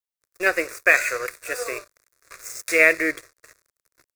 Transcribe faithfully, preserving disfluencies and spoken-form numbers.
Nothing special, it's just a standard